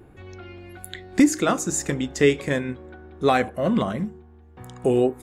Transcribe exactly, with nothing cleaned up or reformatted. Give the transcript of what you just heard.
These classes can be taken live online or